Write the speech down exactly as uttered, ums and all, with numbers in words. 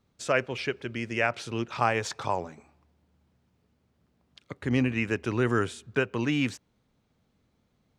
discipleship to be the absolute highest calling. A community that delivers, that believes